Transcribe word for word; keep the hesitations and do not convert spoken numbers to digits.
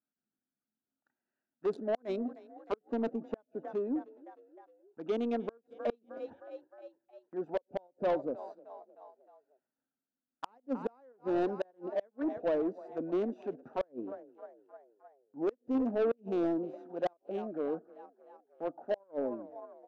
This morning, First Timothy chapter two, beginning in verse eight, here's what Paul tells us. I desire then that in every place the men should pray, lifting holy hands without anger or quarreling.